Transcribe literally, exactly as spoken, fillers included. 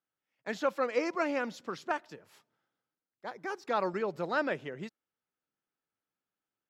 And so from Abraham's perspective, God's got a real dilemma here. He's